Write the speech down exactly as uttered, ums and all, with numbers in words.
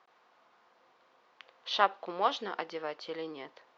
шапку можно одевать или нет